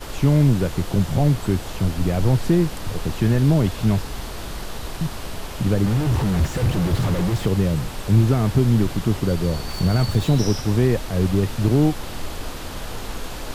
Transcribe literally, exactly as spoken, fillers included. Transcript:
nous a fait comprendre que si on voulait avancer professionnellement et financièrement, il valait mieux qu'on accepte de travailler sur des hommes. On nous a un peu mis le couteau sous la gorge. On a l'impression de retrouver à E D F Hydro